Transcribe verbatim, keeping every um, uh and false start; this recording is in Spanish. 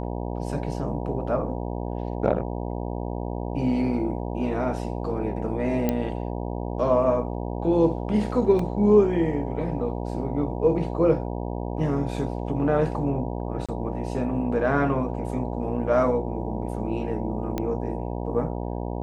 quizás que son un poco tarde. Claro. Y, y nada, así como que tomé uh, como pisco con jugo de durazno, se me equivoco, o piscola. Ya, se tomé una vez como, eso, como te decía, en un verano, que fuimos como a un lago, como con mi familia y unos amigos de papá.